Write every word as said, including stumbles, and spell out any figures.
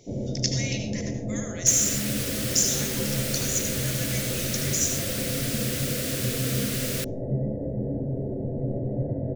claimed that Burris struggled from causing permanent injuries.